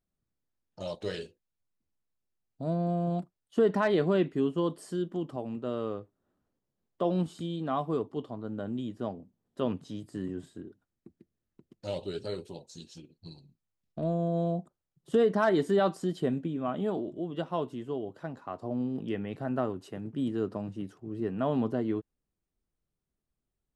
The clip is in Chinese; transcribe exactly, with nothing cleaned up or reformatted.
哦，对，哦，所以它也会比如说吃不同的东西，然后会有不同的能力，这种这种机制就是。哦，对，它有这种机制。嗯，哦，所以它也是要吃钱币吗？因为我我比较好奇，说我看卡通也没看到有钱币这个东西出现，那为什么在游？